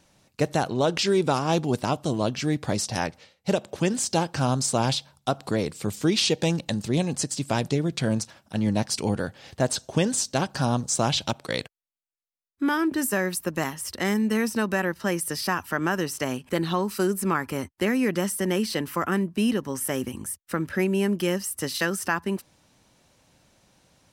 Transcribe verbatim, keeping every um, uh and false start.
Get that luxury vibe without the luxury price tag. Hit up quince.com slash upgrade for free shipping and three sixty-five day returns on your next order. That's quince.com slash upgrade. Mom deserves the best, and there's no better place to shop for Mother's Day than Whole Foods Market. They're your destination for unbeatable savings, from premium gifts to show-stopping.